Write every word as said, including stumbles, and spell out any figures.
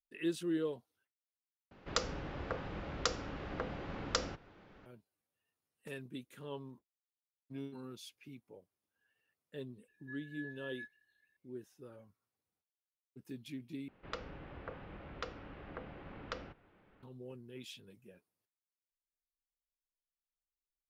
Israel and become numerous people and reunite with uh, with the Judea, become one nation again.